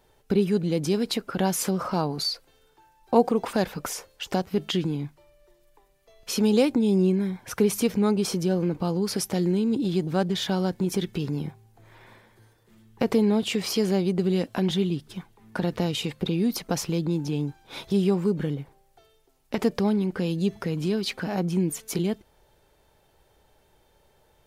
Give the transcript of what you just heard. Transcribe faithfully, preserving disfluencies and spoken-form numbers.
Приют для девочек Рассел Хаус. Округ Фэрфакс, штат Вирджиния. Семилетняя Нина, скрестив ноги, сидела на полу с остальными и едва дышала от нетерпения. Этой ночью все завидовали Анжелике, коротающей в приюте последний день. Ее выбрали. Эта тоненькая и гибкая девочка, одиннадцати лет,